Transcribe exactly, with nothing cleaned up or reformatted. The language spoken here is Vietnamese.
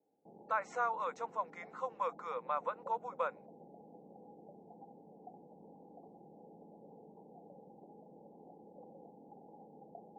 Tại sao ở trong phòng kín không mở cửa mà vẫn có bụi bẩn?